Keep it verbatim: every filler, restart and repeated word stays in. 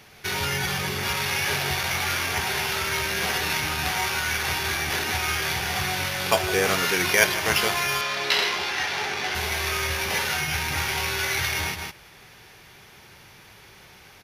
Pop there on a bit of gas pressure.